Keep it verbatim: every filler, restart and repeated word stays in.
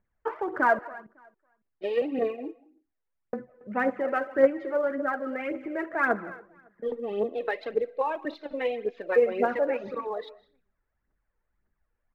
focado. Uhum. Vai ser bastante valorizado nesse mercado. Uhum. E vai te abrir portas também, você vai Exatamente. Conhecer pessoas.